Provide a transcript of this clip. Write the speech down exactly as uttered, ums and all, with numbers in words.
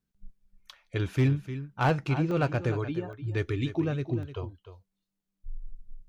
El film ha adquirido la categoría de película de culto.